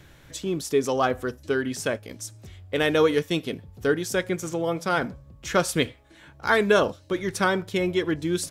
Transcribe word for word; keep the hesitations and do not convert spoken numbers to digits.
team stays alive for thirty seconds. And I know what you're thinking, thirty seconds is a long time. Trust me, I know, but your time can get reduced